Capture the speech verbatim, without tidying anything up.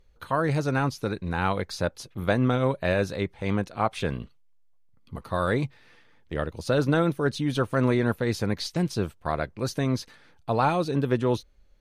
Mercari has announced that it now accepts Venmo as a payment option. Mercari, the article says, known for its user-friendly interface and extensive product listings, allows individuals